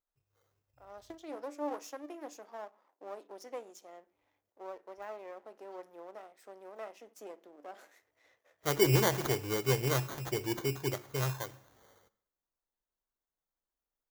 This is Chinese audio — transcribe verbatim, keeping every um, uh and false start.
呃，甚至有的时候我生病的时候，我我记得以前我我家里人会给我牛奶，说牛奶是解毒的。啊，对，牛奶是解毒的，对，牛奶是解毒催吐的，非常好的。